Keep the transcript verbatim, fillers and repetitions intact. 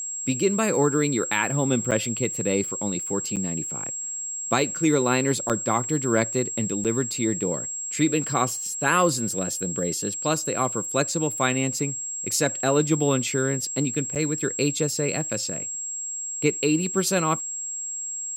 Begin by ordering your at-home impression kit today for only fourteen ninety-five. Byte Clear aligners are doctor-directed and delivered to your door. Treatment costs thousands less than braces, plus they offer flexible financing, accept eligible insurance, and you can pay with your H S A F S A. Get eighty percent off.